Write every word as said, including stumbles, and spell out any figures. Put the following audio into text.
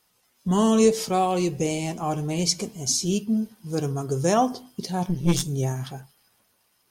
Manlju, froulju, bern, âlde minsken en siken wurde mei geweld út harren huzen jage.